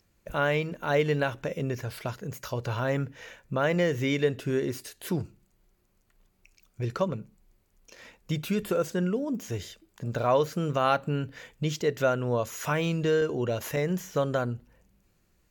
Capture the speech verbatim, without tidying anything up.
Ein Eile nach beendeter Schlacht ins traute Heim, meine Seelentür ist zu. Willkommen. Die Tür zu öffnen lohnt sich, denn draußen warten nicht etwa nur Feinde oder Fans, sondern